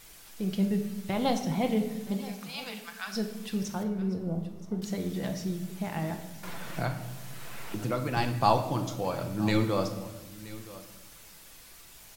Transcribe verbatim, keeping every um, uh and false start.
Det er en kæmpe ballast at have det, men alligevel, man kan også tyve til tredive minutter deltage i det og sige, her er jeg. Ja. Det er nok min egen baggrund, tror jeg. Du nævnte også